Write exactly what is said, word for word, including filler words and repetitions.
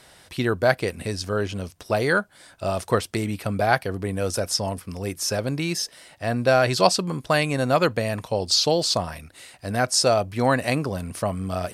Peter Beckett and his version of Player. Uh, of course, Baby Come Back. Everybody knows that song from the late seventies. And uh, he's also been playing in another band called Soul Sign. And that's uh, Bjorn Englund from uh,